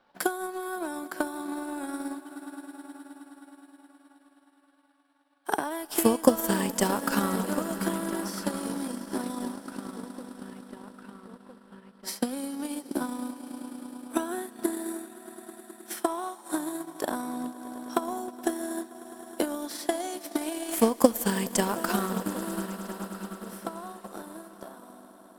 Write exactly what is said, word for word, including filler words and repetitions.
Come around, come around. Vocalfy dot com. Save me now. Running, falling down, hoping you'll save me. Vocalfy dot com.